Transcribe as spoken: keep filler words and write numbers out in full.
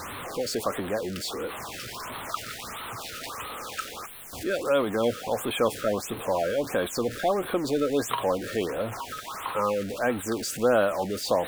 Let's see if I can get into it. Yeah, there we go, off-the-shelf power supply. Okay, so the power comes in at this point here, and exits there on the soft